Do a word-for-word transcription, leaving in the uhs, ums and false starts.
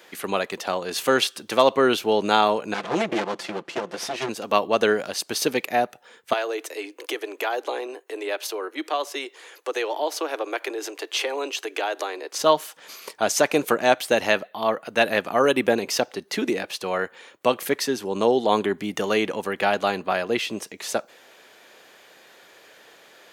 from what I could tell, is first, developers will now not only be able to appeal decisions about whether a specific app violates a given guideline in the App Store review policy, but they will also have a mechanism to challenge the guideline itself. Uh, second, for apps that have are, that have already been accepted to the App Store, bug fixes will no longer be delayed over guideline violations, except